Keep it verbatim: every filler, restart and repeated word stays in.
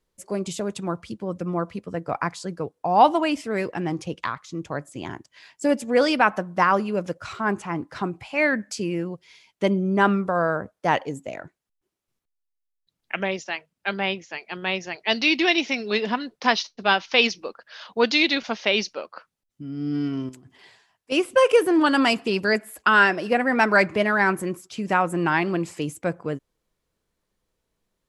going to show it to more people, the more people that go actually go all the way through and then take action towards the end. So it's really about the value of the content compared to the number that is there. Amazing, amazing, amazing. And do you do anything, we haven't touched about Facebook. What do you do for Facebook? Mm. Facebook isn't one of my favorites. Um, you got to remember, I've been around since two thousand nine when Facebook was